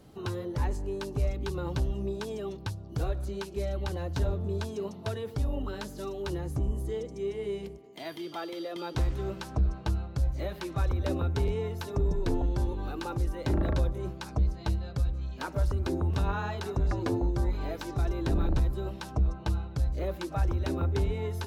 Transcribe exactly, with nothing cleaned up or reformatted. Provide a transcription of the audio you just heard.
My last skin girl be my homie, yo. Dirty girl wanna chop me, yo. But a few months strong when I sing say, yeah. Everybody let my get you. Everybody let my bass, yo. My mommy say in the body. I pressing go my do. Everybody let my get you. Everybody let my bass.